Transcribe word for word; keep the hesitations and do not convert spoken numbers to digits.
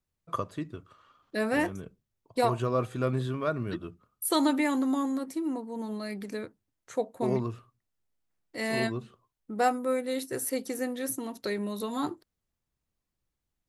katıydı. Evet. Yani Ya hocalar filan izin vermiyordu. sana bir anımı anlatayım mı bununla ilgili? Çok komik. Olur, Ee, olur. Ben böyle işte sekizinci sınıftayım o zaman.